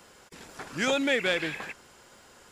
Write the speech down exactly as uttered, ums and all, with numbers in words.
You and me, baby.